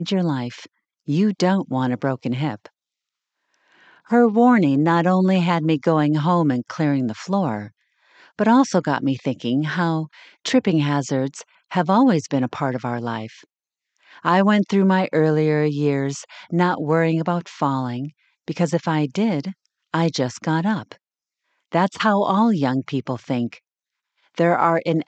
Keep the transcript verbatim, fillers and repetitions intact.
your life. You don't want a broken hip. Her warning not only had me going home and clearing the floor, but also got me thinking how tripping hazards have always been a part of our life. I went through my earlier years not worrying about falling, because if I did, I just got up. That's how all young people think. There are